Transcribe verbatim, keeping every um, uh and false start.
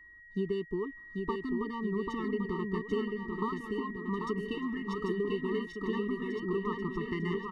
இதேபோல் பத்தொன்பதாம் நூற்றாண்டின் தொடக்கத்தில் ஆக்ஸ்போர்ட் மற்றும் கேம்பிரிட்ஜ் கல்லூரிகள் கல்லூரிகள் உருவாக்கப்பட்டன.